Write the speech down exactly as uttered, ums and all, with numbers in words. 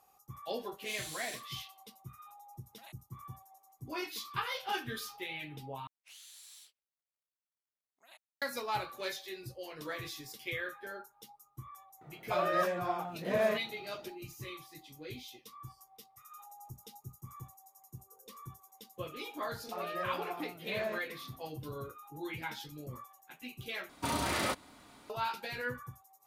over Cam Reddish. Which I understand why. There's a lot of questions on Reddish's character because oh, yeah, he's yeah. ending up in these same situations. But me personally, oh, yeah, I would have picked Cam yeah. Reddish over Rui Hachimura. I think Cam a lot better,